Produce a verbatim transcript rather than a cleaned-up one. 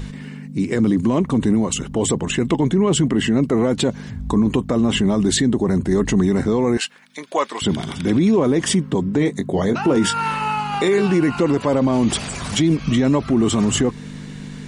Y Emily Blunt continúa, su esposa, por cierto, continúa su impresionante racha con un total nacional de ciento cuarenta y ocho millones de dólares en cuatro semanas. Debido al éxito de A Quiet Place, el director de Paramount, Jim Giannopoulos, anunció